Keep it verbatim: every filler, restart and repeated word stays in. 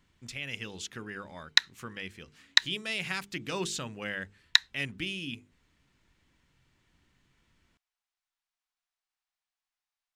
Tannehill's career arc for Mayfield. He may have to go somewhere and be